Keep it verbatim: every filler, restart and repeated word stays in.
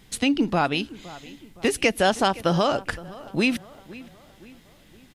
Thinking, Bobby, this gets us off the hook. We've